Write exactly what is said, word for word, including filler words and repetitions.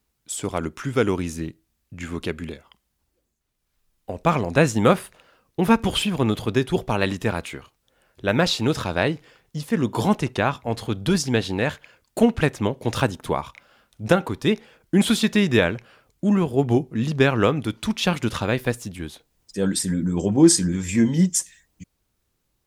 sera le plus valorisé du vocabulaire. En parlant d'Asimov, on va poursuivre notre détour par la littérature. La machine au travail y fait le grand écart entre deux imaginaires complètement contradictoires. D'un côté, une société idéale, où le robot libère l'homme de toute charge de travail fastidieuse. C'est-à-dire, c'est le, le robot, c'est le vieux mythe